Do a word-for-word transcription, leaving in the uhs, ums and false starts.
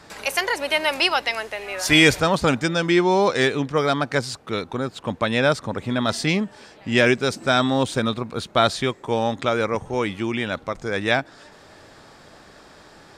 Están transmitiendo en vivo, tengo entendido. Sí, estamos transmitiendo en vivo eh, un programa que haces con tus compañeras, con Regina Macín, y ahorita estamos en otro espacio con Claudia Rojo y Julie en la parte de allá.